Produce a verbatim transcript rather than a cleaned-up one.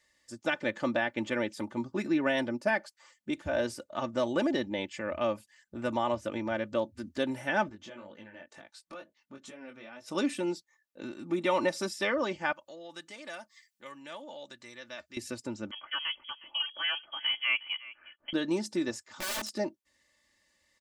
It's not going to come back and generate some completely random text because of the limited nature of the models that we might have built that didn't have the general internet text. But with generative A I solutions, uh, we don't necessarily have all the data or know all the data that these systems have. There needs to be this constant